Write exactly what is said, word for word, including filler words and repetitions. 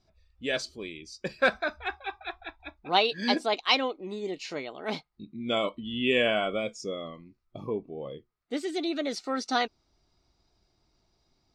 Yes, please. Right? It's like, I don't need a trailer. No, yeah, that's, um, oh boy. This isn't even his first time